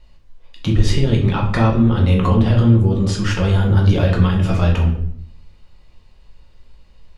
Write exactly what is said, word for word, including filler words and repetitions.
Die bisherigen Abgaben an den Grundherren wurden zu Steuern an die allgemeine Verwaltung.